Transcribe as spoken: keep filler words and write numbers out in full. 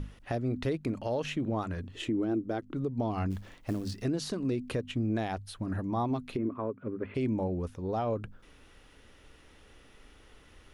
Having taken all she wanted, she ran back to the barn and was innocently catching gnats when her mama came out of the haymow with a loud